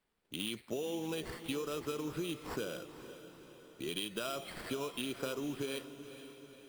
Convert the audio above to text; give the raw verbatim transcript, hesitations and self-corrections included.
и полностью разоружиться, передав все их оружие